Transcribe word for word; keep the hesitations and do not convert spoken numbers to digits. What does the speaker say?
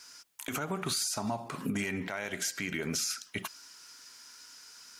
If I were to sum up the entire experience, it